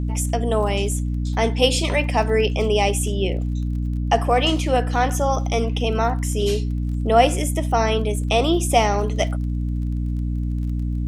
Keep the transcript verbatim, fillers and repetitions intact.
of noise on patient recovery in the I C U. According to a consult in K M O X I, noise is defined as any sound that